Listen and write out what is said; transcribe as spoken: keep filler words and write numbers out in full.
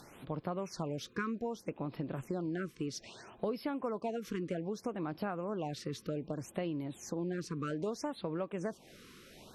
portados a los campos de concentración nazis. Hoy se han colocado frente al busto de Machado las Stolpersteines, unas baldosas o bloques de